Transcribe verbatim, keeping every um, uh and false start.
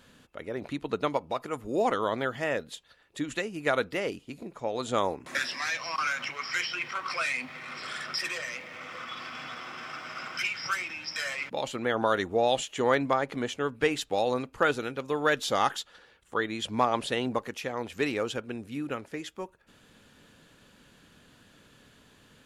by getting people to dump a bucket of water on their heads. Tuesday, he got a day he can call his own. It's my honor to officially proclaim today Pete Frates Day. Boston Mayor Marty Walsh joined by Commissioner of Baseball and the president of the Red Sox. Frates' mom saying Bucket Challenge videos have been viewed on Facebook